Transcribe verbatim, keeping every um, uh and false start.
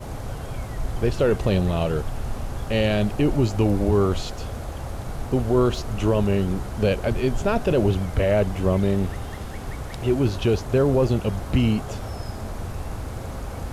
They started playing louder, and it was the worst, the worst drumming that, it's not that it was bad drumming, it was just, there wasn't a beat